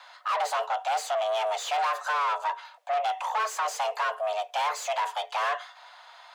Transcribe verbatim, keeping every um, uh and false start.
De son côté, soulignait M. Lavrov, plus de trois cent cinquante militaires sud-africains